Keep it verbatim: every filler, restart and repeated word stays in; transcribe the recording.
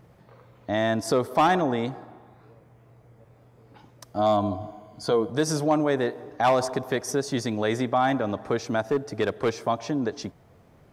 And so finally, um, so this is one way that Alice could fix this, using lazy bind on the push method to get a push function that she